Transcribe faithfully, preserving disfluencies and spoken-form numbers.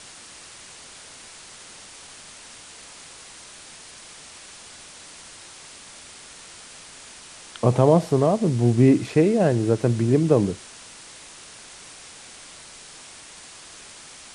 Atamazsın abi. Bu bir şey yani zaten bilim dalı.